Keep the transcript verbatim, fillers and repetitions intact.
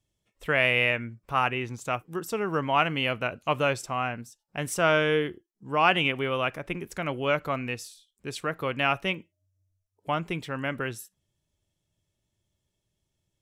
three a m parties and stuff sort of reminded me of that, of those times. And so writing it, we were like, I think it's going to work on this, this record. Now, I think one thing to remember is